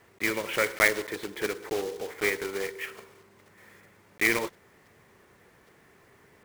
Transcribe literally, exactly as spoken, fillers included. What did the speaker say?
Do not show favoritism to the poor or fear the rich. Do not